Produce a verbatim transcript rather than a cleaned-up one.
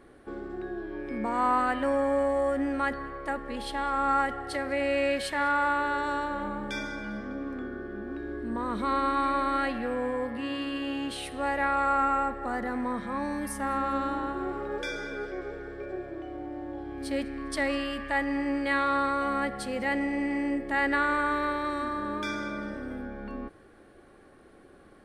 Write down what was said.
बालोन्मत्तपिशाच्चवेषा महायोगीश्वरा Paramahansa चिच्चैतन्या चिरन्तना